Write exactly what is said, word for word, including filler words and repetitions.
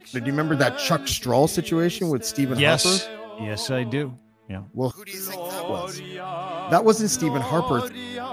Do you remember that Chuck Stroll situation with Stephen yes. Harper? Yes, I do. Yeah. Well, who do you think that was? That wasn't Stephen Harper.